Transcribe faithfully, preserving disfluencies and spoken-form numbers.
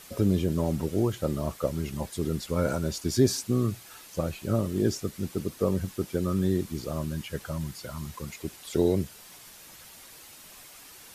hatte mich enorm beruhigt. Danach kam ich noch zu den zwei Anästhesisten. Sag ich, ja, wie ist das mit der Betäubung? Ich habe das ja noch nie. Die sagen, Mensch, hier kam uns ja eine Konstruktion.